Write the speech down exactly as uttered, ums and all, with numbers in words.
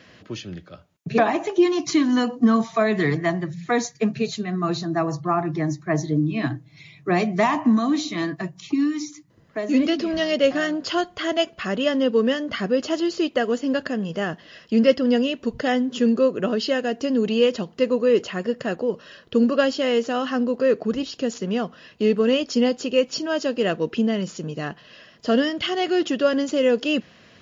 보십니까? I think you need to look no further than the first impeachment motion that was brought against President Yoon, right? That motion accused 윤 대통령에 대한 첫 탄핵 발의안을 보면 답을 찾을 수 있다고 생각합니다. 윤 대통령이 북한, 중국, 러시아 같은 우리의 적대국을 자극하고 동북아시아에서 한국을 고립시켰으며 일본의 지나치게 친화적이라고 비난했습니다. 저는 탄핵을 주도하는 세력이